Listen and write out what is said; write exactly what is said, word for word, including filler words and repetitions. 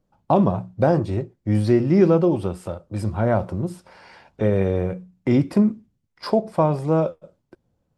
Ama bence yüz elli yıla da uzasa bizim hayatımız, e, eğitim çok fazla